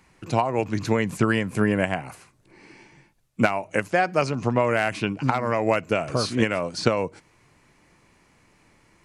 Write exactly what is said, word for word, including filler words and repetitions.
toggled between three and three and a half. Now, if that doesn't promote action, I don't know what does. Perfect. You know, so